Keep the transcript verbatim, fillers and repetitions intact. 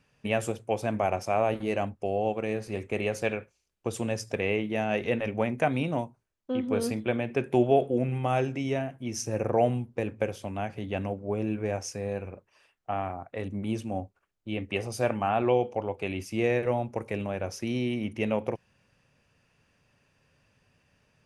tenía a su esposa embarazada y eran pobres y él quería ser pues una estrella en el buen camino y pues Ujú. simplemente tuvo un mal día y se rompe el personaje, ya no vuelve a ser ah, el mismo y empieza a ser malo por lo que le hicieron, porque él no era así y tiene otros